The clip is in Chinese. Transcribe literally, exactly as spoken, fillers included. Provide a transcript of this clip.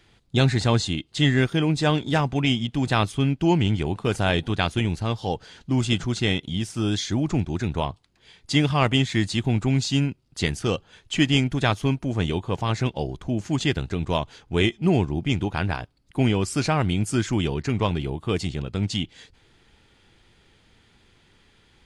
央视消息，近日黑龙江亚布力一度假村多名游客在度假村用餐后，陆续出现疑似食物中毒症状。经哈尔滨市疾控中心检测，确定度假村部分游客发生呕吐、腹泻等症状为诺如病毒感染，共有四十二名自述有症状的游客进行了登记。